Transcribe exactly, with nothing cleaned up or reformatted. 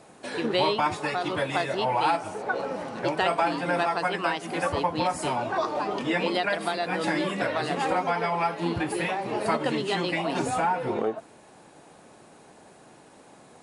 que vem, parte da equipe ali ao lado, é um trabalho de levar a qualidade de vida para a população. E é muito gratificante ainda a gente trabalhar ao lado de um prefeito, Fábio Gentil, que é incansável.